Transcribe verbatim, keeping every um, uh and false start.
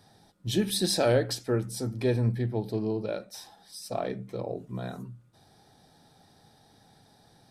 "Gypsies are experts at getting people to do that," sighed the old man.